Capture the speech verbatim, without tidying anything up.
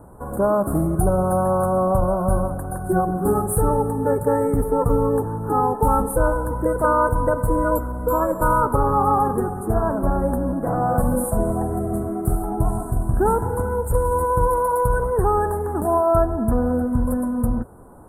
Kafila dòng hương sông nơi cây xưa ưu hào quang sáng tiêu tan đâm chiêu cõi ta ba được cha lành đàn xinh khắp chốn hân hoan mừng